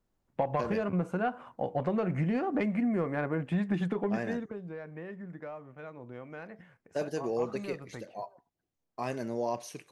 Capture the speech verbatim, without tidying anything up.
Ba- Tabii. bakıyorum mesela o- adamlar gülüyor, ben gülmüyorum yani, böyle hiç de, hiç de komik değil Aynen. bence yani, neye güldük abi falan oluyorum yani. Tabii tabii, A- oradaki akmıyordu işte pek. a- aynen o absürt